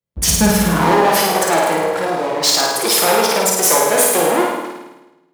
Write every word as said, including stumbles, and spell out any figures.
Hallo findet heute Premiere statt. Ich freue mich ganz besonders, denn